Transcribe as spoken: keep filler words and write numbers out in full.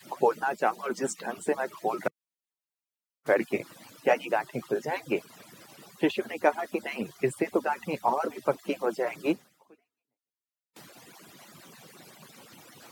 खोलना चाहूँ और जिस ढंग से मैं खोल रहा करके क्या ये गांठें खुल जाएंगे? शिष्यों ने कहा कि नहीं, इससे तो गांठें और भी पक्की हो जाएंगी।